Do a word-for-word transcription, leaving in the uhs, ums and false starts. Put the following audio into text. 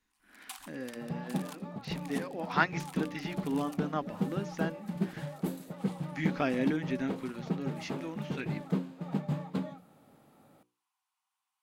Ee, şimdi o hangi stratejiyi kullandığına bağlı. Sen büyük hayali önceden kuruyorsun. Doğru mu? Şimdi onu söyleyeyim.